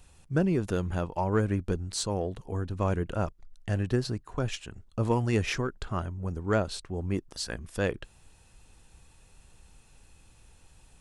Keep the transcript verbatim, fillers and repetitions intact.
Many of them have already been sold or divided up, and it is a question of only a short time when the rest will meet the same fate.